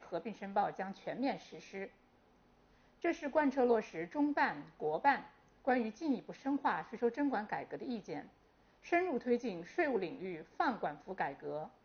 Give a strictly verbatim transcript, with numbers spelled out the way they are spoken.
合并申报将全面实施。这是贯彻落实中办、国办关于进一步深化税收征管改革的意见，深入推进税务领域放管服改革，